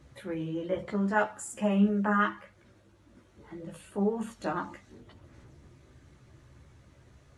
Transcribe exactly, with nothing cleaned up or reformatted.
Three little ducks came back, and the fourth duck